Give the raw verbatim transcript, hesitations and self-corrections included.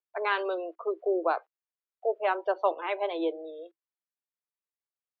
งานมึงคือกูแบบกูพยายามจะส่งให้ภายในเย็นนี้